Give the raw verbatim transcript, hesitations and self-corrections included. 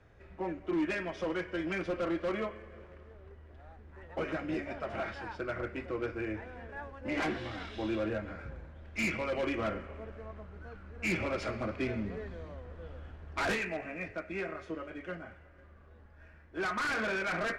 construiremos sobre este inmenso territorio. Oigan bien esta frase, se la repito desde mi alma bolivariana. Hijo de Bolívar, hijo de San Martín, haremos en esta tierra suramericana la madre de las repúblicas